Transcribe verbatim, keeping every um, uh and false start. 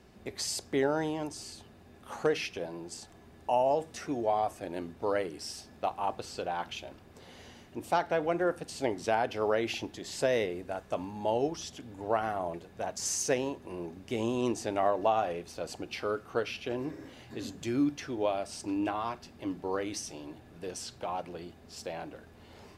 experienced Christians all too often embrace the opposite action. In fact, I wonder if it's an exaggeration to say that the most ground that Satan gains in our lives as mature Christian is due to us not embracing this godly standard.